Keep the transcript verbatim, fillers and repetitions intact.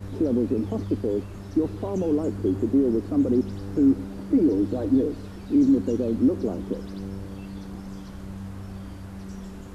levels in hospitals, you're far more likely to deal with somebody who feels like you, even if they don't look like it.